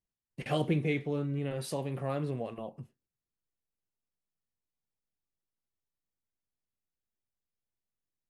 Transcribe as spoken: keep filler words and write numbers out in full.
helping people and, you know, solving crimes and whatnot.